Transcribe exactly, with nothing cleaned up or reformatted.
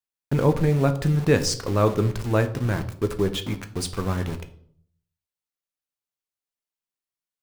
An opening left in the disc allowed them to light the map with which each was provided.